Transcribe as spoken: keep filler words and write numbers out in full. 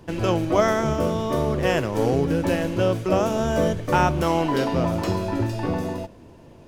In the world and older than the blood I've known river.